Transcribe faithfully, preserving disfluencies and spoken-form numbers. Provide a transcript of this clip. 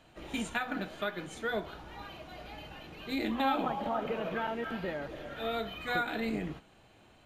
He's having a fucking stroke. Ian, no! Oh my god, you're gonna drown in there. Oh god, Ian.